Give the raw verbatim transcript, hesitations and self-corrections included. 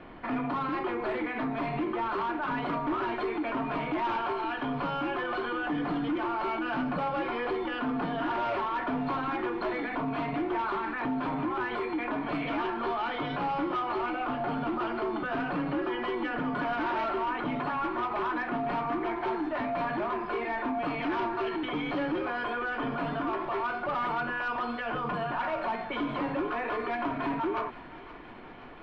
பட்டியல்